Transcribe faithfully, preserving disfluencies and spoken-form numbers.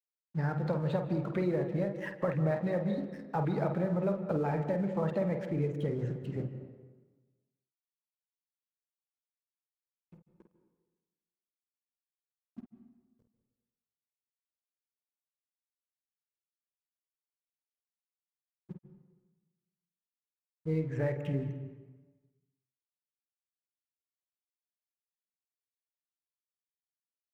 यहाँ पे तो हमेशा पीक पे ही रहती है, बट मैंने अभी अभी अपने मतलब लाइफ टाइम में फर्स्ट टाइम एक्सपीरियंस किया ये सब चीजें। एग्जैक्टली।